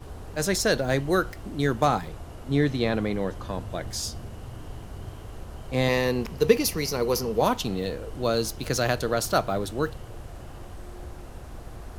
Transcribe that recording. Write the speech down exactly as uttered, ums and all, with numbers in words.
As I said, I work nearby, near the Anime North complex. And the biggest reason I wasn't watching it was because I had to rest up. I was working.